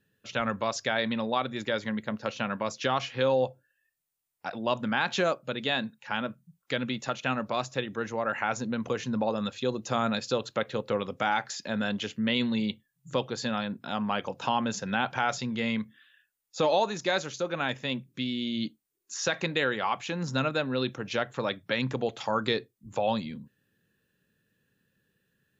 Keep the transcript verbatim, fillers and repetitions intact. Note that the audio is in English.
touchdown or bust guy. I mean, a lot of these guys are going to become touchdown or bust. Josh Hill, I love the matchup, but again, kind of going to be touchdown or bust. Teddy Bridgewater hasn't been pushing the ball down the field a ton. I still expect he'll throw to the backs and then just mainly focusing on, on Michael Thomas in that passing game. So all these guys are still going to, I think, be secondary options. None of them really project for like bankable target volume.